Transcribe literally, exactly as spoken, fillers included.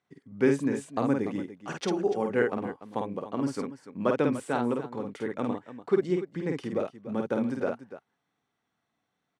business ꯑꯃꯗꯒꯤ ꯑꯆꯧꯕ order ꯑꯃ ꯐꯪꯕ ꯑꯃꯁꯨꯡ ꯃꯇꯝ ꯁꯥꯡꯂꯕ ꯀꯣꯟꯇ꯭ꯔꯦꯛ ꯑꯃ ꯈꯨꯠꯌꯦꯛ ꯄꯤꯅꯈꯤꯕ ꯃꯇꯝꯗꯨꯗ